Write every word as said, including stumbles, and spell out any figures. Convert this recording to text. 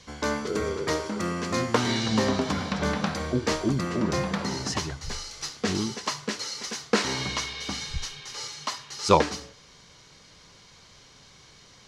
Oh, oh, oh, c'est bien. So.